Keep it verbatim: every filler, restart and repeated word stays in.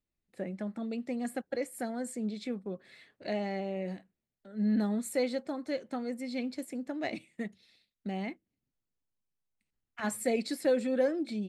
Tá, então também tem essa pressão assim de tipo, é, não seja tão, te- tão exigente assim também, né? Aceite o seu Jurandir.